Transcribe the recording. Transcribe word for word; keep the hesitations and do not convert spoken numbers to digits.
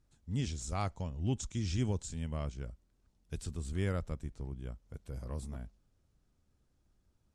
Nič zákon, ľudský život si nevážia. Veď sú to zvieratá títo ľudia. Veď to je hrozné.